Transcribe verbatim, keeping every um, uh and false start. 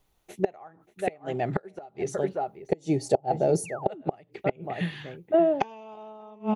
that aren't family members, obviously, obviously, because you still have those, like me. Like me. Um,